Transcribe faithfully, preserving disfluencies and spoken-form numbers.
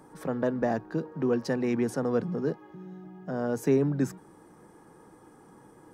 Front and back dual channel A B S ആണ് വരുന്നത്. Same disk